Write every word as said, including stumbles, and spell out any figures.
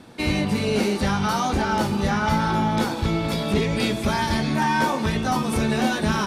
ที่จะเอาทำยาที่มีแฟนแล้วไม่ต้องเสนอหน้า